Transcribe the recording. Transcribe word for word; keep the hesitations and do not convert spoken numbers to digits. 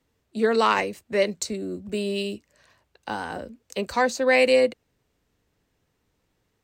your life than to be uh, incarcerated